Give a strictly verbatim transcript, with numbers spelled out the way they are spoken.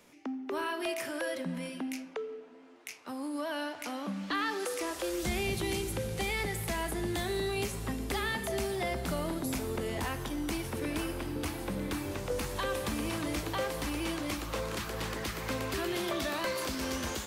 Why we couldn't be. Oh, oh, oh. I was stuck in daydreams, fantasizing memories. I got to let go so that I can be free. I feel it, I feel it coming back to me.